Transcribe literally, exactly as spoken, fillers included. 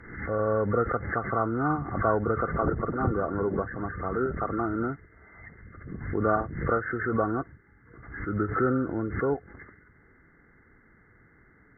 e, bracket cakramnya atau bracket kalipernya nggak ngerubah sama sekali, karena ini udah presisi banget dibikin untuk